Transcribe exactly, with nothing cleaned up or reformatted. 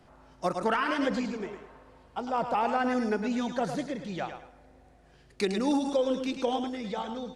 और कुरान मजीद में अल्लाह ताला ने उन नबियों का जिक्र किया कि नूह को उनकी कौम ने या नूह